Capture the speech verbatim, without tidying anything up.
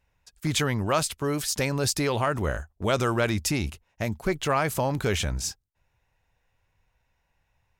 Featuring rust-proof stainless steel hardware, weather-ready teak, and quick-dry foam cushions.